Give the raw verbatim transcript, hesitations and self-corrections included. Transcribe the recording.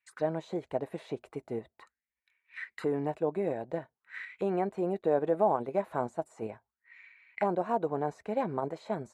fönstren och kikade försiktigt ut. Tunet låg öde. Ingenting utöver det vanliga fanns att se. Ändå hade hon en skrämmande känsla